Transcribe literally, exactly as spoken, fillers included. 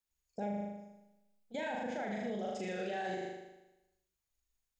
So yeah, for sure. I definitely would love to. Yeah.